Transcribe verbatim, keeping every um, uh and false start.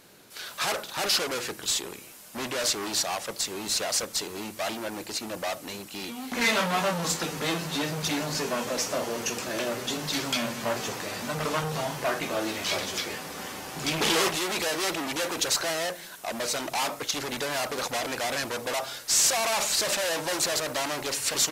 हर हर शोबे फिक्र से हुई, मीडिया से हुई, सहाफत से हुई, सियासत से हुई, पार्लियामेंट में किसी ने बात नहीं की। क्योंकि हमारा मुस्तकबिल जिन चीज़ों से वाबस्ता हो चुका है और जिन चीज़ों में हम पढ़ चुके हैं, नंबर वन तो हम पार्टीबाजी में पढ़ चुके हैं। लोग ये भी कह रहे हैं कि मीडिया को चस्का है, मसलन आप चीफ एडिटर हैं, आप एक अखबार निकाल रहे हैं बहुत बड़ा, सारा सफ़े अव्वल सियासतदानों के